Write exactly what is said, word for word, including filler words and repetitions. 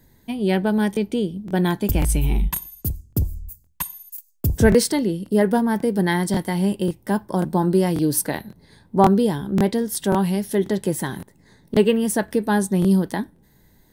yerba mate T बनाते कैसे हैं? ट्रेडिशनली yerba mate बनाया जाता है एक कप और बॉम्बिया यूज़ कर। बॉम्बिया मेटल स्ट्रॉ है फिल्टर के साथ, लेकिन ये सबके पास नहीं होता।